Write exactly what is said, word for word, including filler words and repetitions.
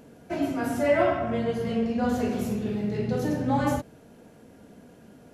x más cero menos veintidós x simplemente. Entonces no es